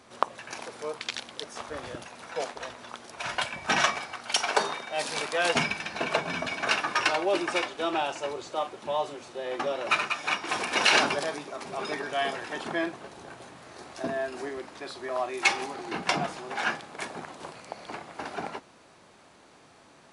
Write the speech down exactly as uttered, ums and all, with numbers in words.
Before it's the culprit. Actually, the guys, if I wasn't such a dumbass, I would have stopped at Posner's today and got a, a heavy, a, a bigger diameter hitch pin, and then we would. This would be a lot easier. We wouldn't be messing with it.